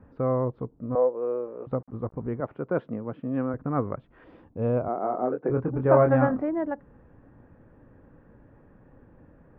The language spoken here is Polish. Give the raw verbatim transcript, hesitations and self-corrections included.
co, co no, zapobiegawcze też nie, właśnie nie wiem jak to nazwać, a, ale tego typu działania... Prewencyjne dla...